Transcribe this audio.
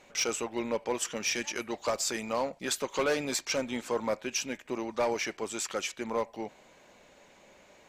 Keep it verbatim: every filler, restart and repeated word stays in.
przez ogólnopolską sieć edukacyjną. Jest to kolejny sprzęt informatyczny, który udało się pozyskać w tym roku